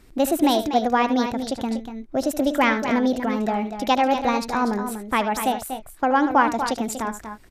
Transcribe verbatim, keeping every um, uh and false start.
This is made with the white meat of chicken, which is to be ground in a meat grinder, together with blanched almonds, five or six, for one quart of chicken stock.